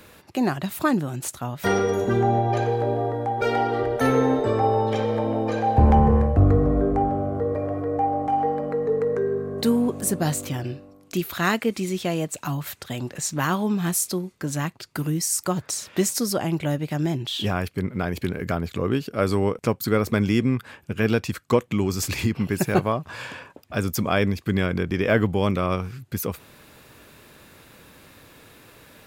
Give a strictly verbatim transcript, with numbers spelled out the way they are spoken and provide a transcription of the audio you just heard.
Genau, da freuen wir uns drauf. Du, Sebastian, die Frage, die sich ja jetzt aufdrängt, ist, warum hast du gesagt, grüß Gott? Bist du so ein gläubiger Mensch? Ja, ich bin, nein, ich bin gar nicht gläubig. Also ich glaube sogar, dass mein Leben ein relativ gottloses Leben bisher war. Also zum einen, ich bin ja in der D D R geboren, da bis auf